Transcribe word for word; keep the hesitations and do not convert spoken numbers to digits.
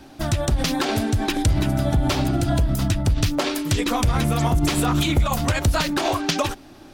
Wir kommen langsam auf die Sache. Ihr glaubt Rap sei tot, doch